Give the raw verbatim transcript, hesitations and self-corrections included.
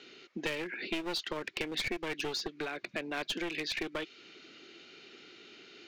There, he was taught chemistry by Joseph Black and natural history by